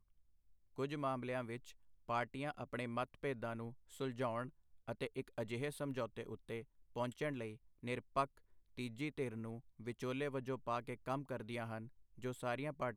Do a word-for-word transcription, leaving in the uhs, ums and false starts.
ਕੁਝ ਮਾਮਲਿਆਂ ਵਿੱਚ, ਪਾਰਟੀਆਂ ਆਪਣੇ ਮਤਭੇਦਾਂ ਨੂੰ ਸੁਲਝਾਉਣ ਅਤੇ ਇੱਕ ਅਜਿਹੇ ਸਮਝੌਤੇ ਉੱਤੇ ਪਹੁੰਚਣ ਲਈ ਨਿਰਪੱਖ, ਤੀਜੀ ਧਿਰ ਨੂੰ ਵਿਚੋਲੇ ਵਜੋਂ ਪਾ ਕੇ ਕੰਮ ਕਰਦੀਆਂ ਹਨ ਜੋ ਸਾਰੀਆਂ ਪਾਰਟੀਆਂ